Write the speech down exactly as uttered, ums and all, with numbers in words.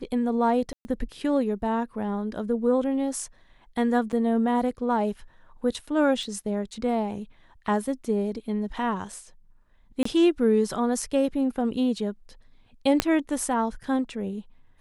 in the light of the peculiar background of the wilderness and of the nomadic life which flourishes there today, as it did in the past. The Hebrews, on escaping from Egypt, entered the south country,